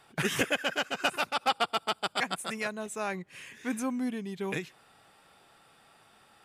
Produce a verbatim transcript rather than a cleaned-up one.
Ich kann es nicht anders sagen. Ich bin so müde, Nito. Echt?